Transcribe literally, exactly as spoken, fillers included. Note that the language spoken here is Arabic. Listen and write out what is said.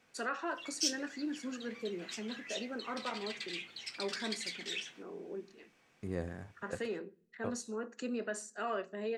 بصراحه القسم اللي انا فيه ما فيهوش غير كيمياء، احنا بناخد تقريبا اربع مواد كيمياء او خمسه كمان لو قلت يعني. يا حرفيا خمس مواد كيمياء بس. اه فهي